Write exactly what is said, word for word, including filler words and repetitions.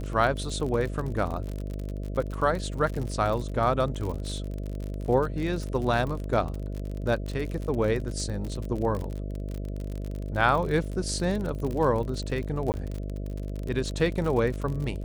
drives us away from God, but Christ reconciles God unto us. For he is the Lamb of God, that taketh away the sins of the world. Now if the sin of the world is taken away, it is taken away from me,